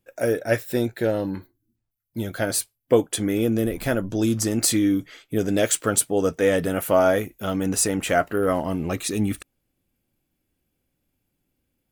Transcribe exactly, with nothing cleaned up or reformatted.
I, I think, um, you know, kind of spoke to me, and then it kind of bleeds into, you know, the next principle that they identify um, in the same chapter on, like, and you've